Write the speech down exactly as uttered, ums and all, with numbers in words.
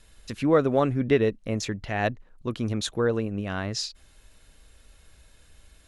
"If you are the one who did it," answered Tad, looking him squarely in the eyes.